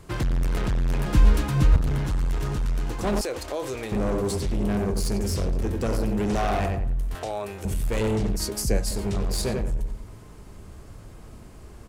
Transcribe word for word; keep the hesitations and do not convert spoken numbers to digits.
The concept of the million was to be an analog synthesizer that doesn't rely on the fame and success of an old synth.